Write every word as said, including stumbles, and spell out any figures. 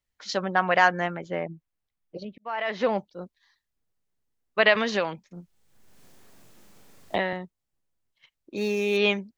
que chama de namorado, né? Mas é. A gente bora junto. Moramos junto. É. E